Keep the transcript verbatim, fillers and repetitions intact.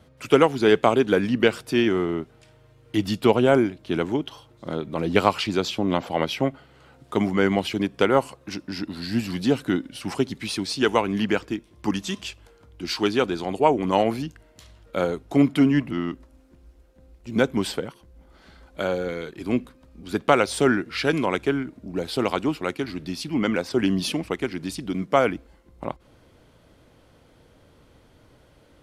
Tout à l'heure, vous avez parlé de la liberté euh, éditoriale qui est la vôtre, euh, dans la hiérarchisation de l'information. Comme vous m'avez mentionné tout à l'heure, je, je, je veux juste vous dire que souffrez qu'il puisse aussi y avoir une liberté politique de choisir des endroits où on a envie, euh, compte tenu de, d'une atmosphère. Euh, et donc, vous n'êtes pas la seule chaîne dans laquelle, ou la seule radio sur laquelle je décide, ou même la seule émission sur laquelle je décide de ne pas aller. Voilà.